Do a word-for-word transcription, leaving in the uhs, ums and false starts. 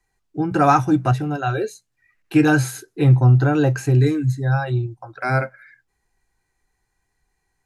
un trabajo y pasión a la vez, quieras encontrar la excelencia y encontrar